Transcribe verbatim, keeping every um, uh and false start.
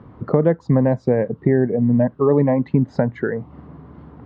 The Codex Manesse appeared in the early nineteenth century.